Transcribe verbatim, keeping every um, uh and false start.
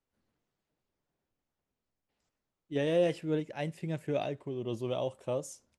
Ja, ja, ja, ich überlege, ein Finger für Alkohol oder so wäre auch krass.